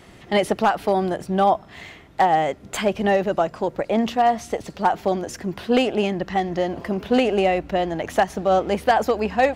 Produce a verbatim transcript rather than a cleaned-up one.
And it's a platform that's not uh, taken over by corporate interest. It's a platform that's completely independent, completely open and accessible. At least that's what we hope